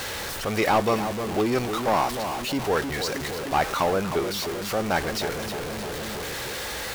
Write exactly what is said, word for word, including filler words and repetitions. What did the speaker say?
From the album William Croft, Keyboard Music by Colin Booth from Magnitude.